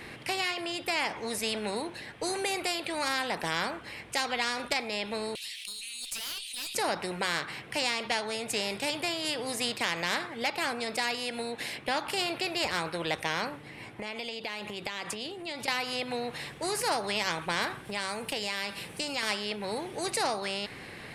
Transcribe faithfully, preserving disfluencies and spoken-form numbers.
ခရိုင်မီးတပ်ဦးစီးမှုဦးမင်းသိန်းထွန်းအား၎င်းကြောက်ပတောင်တက်နေမှုကျော်သူမှခရိုင်ပတ်ဝန်းကျင်ထိန်းသိမ်းရေးဦးစီးဌာနလက်ထောက်ညွှန်ကြားရေးမှူးဒေါက်ခင်တင့်တင့်အောင်တို့၎င်းမန္တလေးတိုင်းဒေသကြီးညွှန်ကြားရေးမှူးဦးစောဝင်းအောင်မှညောင်ခရိုင်ပညာရေးမှူးဦးကျော်ဝင်း